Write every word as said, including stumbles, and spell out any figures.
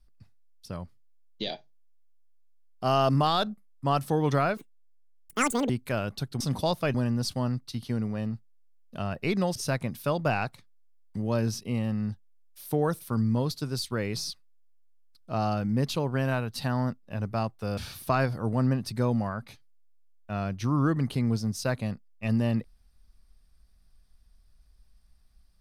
So, yeah. Uh, mod, mod four wheel drive. Alex Vanderbeek uh, took the Wilson qualified win in this one. T Q in a win. Uh, Aiden Olson second, fell back, was in fourth for most of this race. Uh, Mitchell ran out of talent at about the five or one minute to go mark. Uh, Drew Ruben King was in second, and then